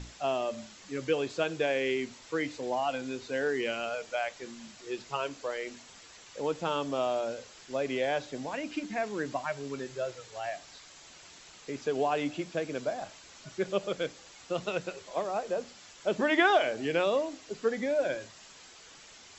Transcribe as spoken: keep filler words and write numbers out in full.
Um, you know, Billy Sunday preached a lot in this area back in his time frame. And one time, uh, a lady asked him, "Why do you keep having revival when it doesn't last?" He said, "Why do you keep taking a bath?" All right, that's that's pretty good, you know? That's pretty good.